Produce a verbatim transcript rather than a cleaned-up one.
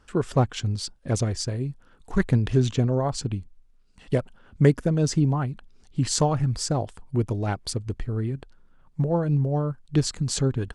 reflections, as I say, quickened his generosity. Yet, make them as he might, he saw himself, with the lapse of the period, more and more disconcerted